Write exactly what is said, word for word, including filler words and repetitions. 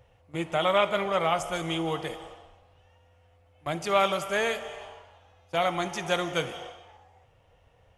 మీ తలరాతను కూడా రాస్తుంది మీ ఓటే. మంచి వాళ్ళు వస్తే చాలా మంచి జరుగుతుంది.